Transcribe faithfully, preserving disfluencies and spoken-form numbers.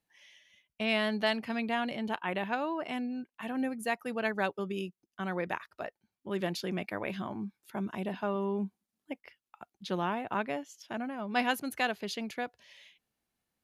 and then coming down into Idaho. And I don't know exactly what our route will be on our way back, but we'll eventually make our way home from Idaho, like July, August. I don't know. My husband's got a fishing trip